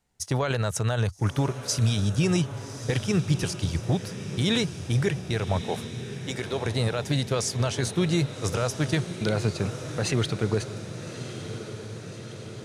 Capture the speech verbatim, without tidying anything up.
фестиваля национальных культур в семье единой Эркин Питерский якут или Игорь Ермаков. Игорь, добрый день, рад видеть вас в нашей студии. Здравствуйте. Здравствуйте. Спасибо, что пригласили.